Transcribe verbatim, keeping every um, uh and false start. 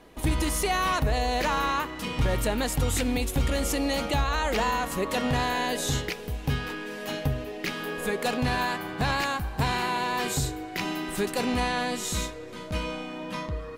ፊት ሲያበራ በተመስጦ ስሜት ፍቅርን ስንጋራ ፍቅር ነሽ ፍቅር ነሽ ፍቅር ነሽ